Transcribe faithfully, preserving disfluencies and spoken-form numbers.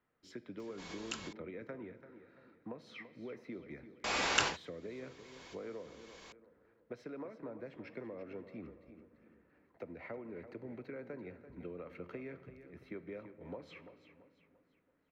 الست دول دول بطريقة تانية، مصر وأثيوبيا، السعودية وإيران. بس الإمارات ما عندهاش مشكلة مع الأرجنتين. طب نحاول نرتبهم بطريقة تانية، دول أفريقية، إثيوبيا ومصر.